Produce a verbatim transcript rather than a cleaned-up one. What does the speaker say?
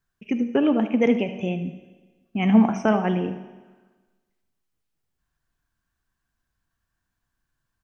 كده له وبعد كده رجع تاني. يعني هم أثروا عليه.